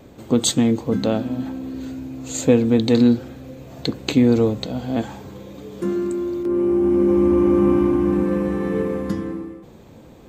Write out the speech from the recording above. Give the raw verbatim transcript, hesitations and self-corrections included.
कुछ नहीं खोता है, फिर भी दिल तो क्यों रोता है।